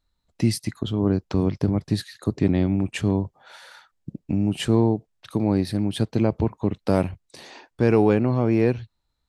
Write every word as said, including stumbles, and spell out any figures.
artístico, sobre todo el tema artístico, tiene mucho, mucho, como dicen, mucha tela por cortar. Pero bueno, Javier.